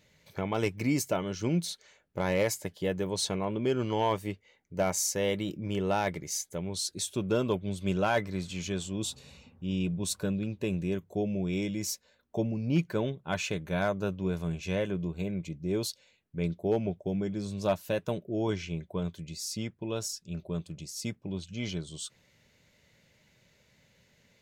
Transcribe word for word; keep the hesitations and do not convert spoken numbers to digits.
É uma alegria estarmos juntos para esta que é a devocional número nove da série Milagres. Estamos estudando alguns milagres de Jesus e buscando entender como eles comunicam a chegada do Evangelho, do Reino de Deus, bem como como eles nos afetam hoje enquanto discípulas, enquanto discípulos de Jesus.